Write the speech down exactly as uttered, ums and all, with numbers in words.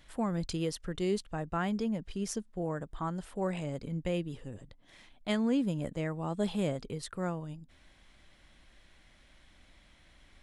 Deformity is produced by binding a piece of board upon the forehead in babyhood and leaving it there while the head is growing.